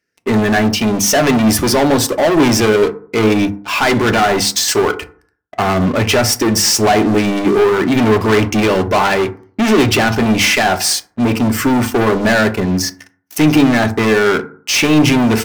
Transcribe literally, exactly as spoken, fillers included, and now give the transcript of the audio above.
in the nineteen seventies was almost always a, a hybridized sort, um, adjusted slightly or even to a great deal by usually Japanese chefs making food for Americans, thinking that they're changing the